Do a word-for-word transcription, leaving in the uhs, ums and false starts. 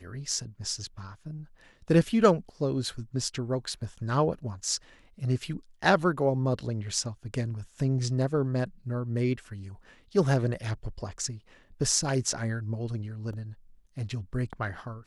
Mary," said Missus Boffin, "that if you don't close with Mister Rokesmith now at once, and if you ever go a-muddling yourself again with things never meant nor made for you, you'll have an apoplexy, besides iron molding your linen, and you'll break my heart."